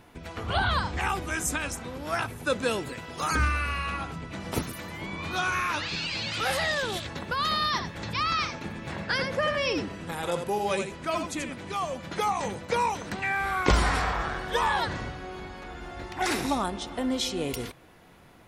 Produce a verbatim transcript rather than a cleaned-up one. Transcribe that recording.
Elvis has left the building. Ah! Ah! Woohoo! Bob! Dad! I'm coming! Attaboy! Go, Tim! Go! Go! Go! Ah! Go! Launch initiated.